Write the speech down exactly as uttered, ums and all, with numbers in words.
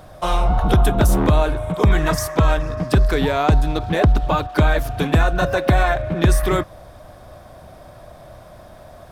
Кто тебя спалит? У меня в спальне. Детка, я одинок, мне это по кайфу. Ты не одна такая, не строй.